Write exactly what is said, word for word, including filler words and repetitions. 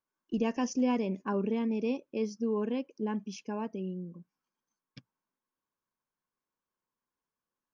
Irakaslearen aurrean ere ez du horrek lan pixka bat egingo.